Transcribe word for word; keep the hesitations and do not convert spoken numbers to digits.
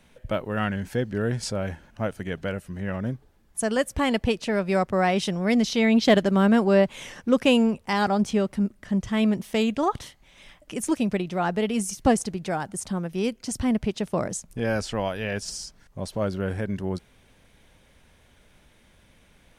But we're only in February, so hopefully get better from here on in. So let's paint a picture of your operation. We're in the shearing shed at the moment. We're looking out onto your com- containment feedlot. It's looking pretty dry, but it is supposed to be dry at this time of year. Just paint a picture for us. Yeah, that's right. Yeah, it's. I suppose we're heading towards